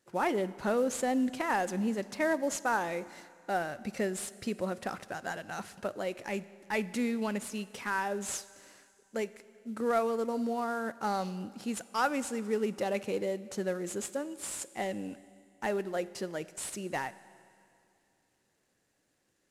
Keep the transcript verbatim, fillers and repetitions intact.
why did Poe send Kaz when he's a terrible spy? Uh, because people have talked about that enough. But like, I I do want to see Kaz like grow a little more. Um, he's obviously really dedicated to the Resistance, and I would like to like see that